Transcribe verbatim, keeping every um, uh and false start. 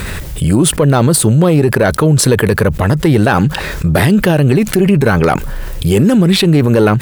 Use பண்ணாம சும்மா இருக்கிற அக்கவுண்ட்ஸ்ல கிடக்கிற பணத்தை எல்லாம் பேங்க்காரங்களே திருடிடுறாங்களாம். என்ன மனுஷங்க இவங்கெல்லாம்?